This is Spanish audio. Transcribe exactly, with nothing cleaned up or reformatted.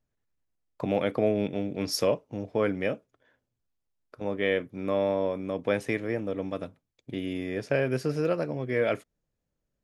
Como, es como un, un, un zoo, un juego del miedo. Como que no, no pueden seguir viviendo, los matan. Y esa- de eso se trata, como que al